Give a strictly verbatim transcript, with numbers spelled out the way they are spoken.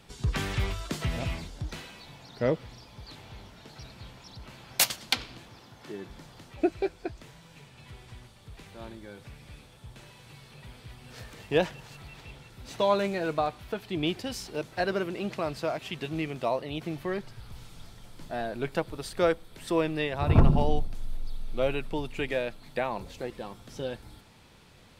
Yeah. Go. Good. Down he goes. Yeah. Starling at about fifty meters, uh, at a bit of an incline, so I actually didn't even dial anything for it. Uh, looked up with a scope, saw him there hiding in a hole, loaded, pulled the trigger, down, straight down. So